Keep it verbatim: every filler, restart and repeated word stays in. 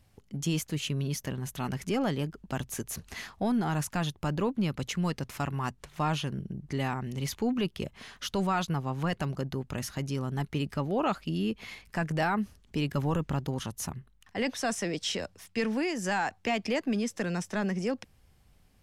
действующий министр иностранных дел Олег Барциц. Он расскажет подробнее, почему этот формат важен для республики, что важного в этом году происходило на переговорах и когда переговоры продолжатся. Олег Всасович, впервые за пять лет министр иностранных дел